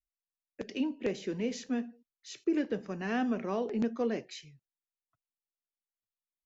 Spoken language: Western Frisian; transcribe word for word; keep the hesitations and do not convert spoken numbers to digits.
It ympresjonisme spilet in foarname rol yn 'e kolleksje.